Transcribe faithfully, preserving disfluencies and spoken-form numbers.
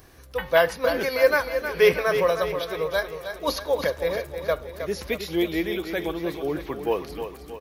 तो बैट्समैन के लिए ना देखना थोड़ा सा मुश्किल होता है, उसको कहते हैं। This pitch really looks like one of those old footballs.